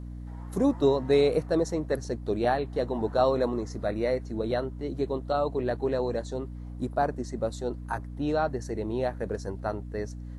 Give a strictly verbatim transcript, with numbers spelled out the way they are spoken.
fruto de esta mesa intersectorial que ha convocado la Municipalidad de Chiguayante y que ha contado con la colaboración y participación activa de seremías representantes